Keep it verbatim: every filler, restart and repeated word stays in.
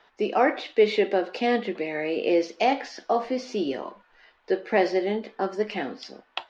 The Archbishop of Canterbury is "ex officio" the President of the Council.